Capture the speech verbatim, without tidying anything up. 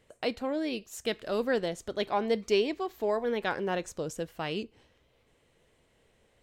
I totally skipped over this, but like on the day before when they got in that explosive fight,